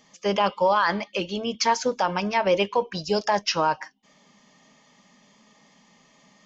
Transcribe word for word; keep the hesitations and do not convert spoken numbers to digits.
Hasterakoan, egin itzazu tamaina bereko pilotatxoak.